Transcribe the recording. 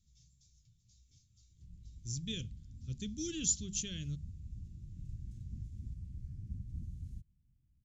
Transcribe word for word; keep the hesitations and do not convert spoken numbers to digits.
Сбер, а ты будешь случайно?